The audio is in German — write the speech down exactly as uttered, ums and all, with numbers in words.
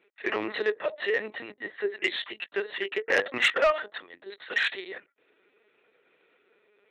Für unsere Patienten ist es wichtig, dass wir Gebärdensprache zumindest verstehen.